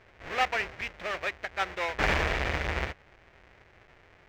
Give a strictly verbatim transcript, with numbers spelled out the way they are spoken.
গোলাবাড়ির বৃদ্ধর হত্যাকাণ্ড